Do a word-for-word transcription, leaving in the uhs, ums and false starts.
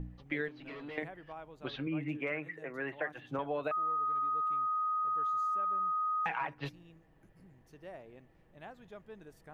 spirits to get in there with some easy ganks and really start to snowball that. We're going to be looking at verses seven, I, I just today, and and as we jump into this.